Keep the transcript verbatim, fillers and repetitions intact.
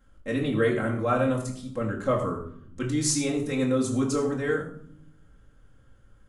At any rate, I'm glad enough to keep under cover. But do you see anything in those woods over there?